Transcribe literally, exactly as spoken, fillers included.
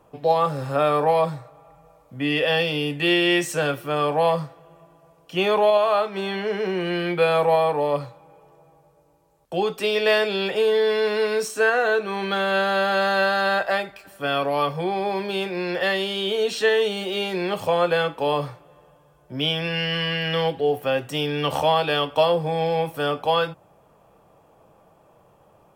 طهره بأيدي سفرة كرام بررة قتل الإنسان ما أكفره من أي شيء خلقه من نطفة خلقه فقد